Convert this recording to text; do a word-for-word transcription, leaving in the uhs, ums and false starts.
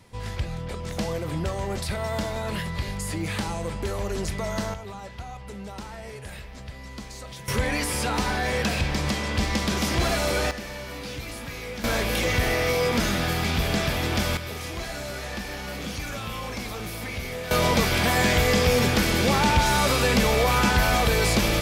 The point of no return. See how the buildings burn, light up the night. Such a pretty sight. It's where it keeps me in the game. It's where you don't even feel the pain. Wilder than your wildest